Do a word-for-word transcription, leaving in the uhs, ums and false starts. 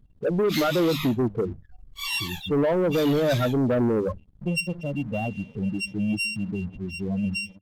That'd be matter what people think. So long as I'm here, I haven't done no wrong. Dessa caridade quando conhecida entre os homens